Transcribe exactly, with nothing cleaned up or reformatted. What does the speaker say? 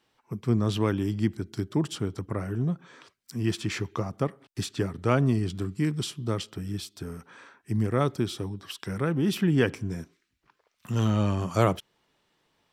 Вот вы назвали Египет и Турцию, это правильно. Есть еще Катар, есть Иордания, есть другие государства, есть Эмираты, Саудовская Аравия. Есть влиятельные арабские